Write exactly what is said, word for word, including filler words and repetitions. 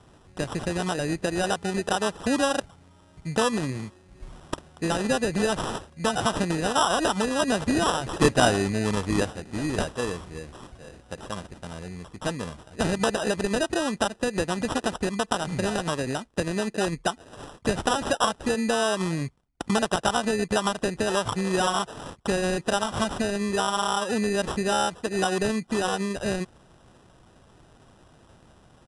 que así se llama la editorial, ha publicado Führer Domini, la vida de Díaz Don Hasenidad. Hola, muy buenos días. ¿Qué tal? Muy buenos días aquí a todos las personas que están ahí escuchándonos. Bueno, lo primero es preguntarte de dónde sacas tiempo para hacer una novela, teniendo en cuenta que estás haciendo... Bueno, que acabas de diplomarte en teología, que trabajas en la Universidad Laurentian, en...